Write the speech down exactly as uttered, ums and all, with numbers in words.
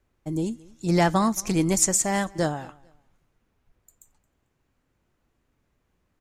Année, il avance qu'il est nécessaire d'heures.